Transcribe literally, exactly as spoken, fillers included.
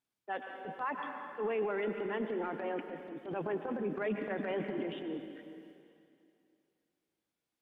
that in fact the way we're implementing our bail system, so that when somebody breaks their bail conditions,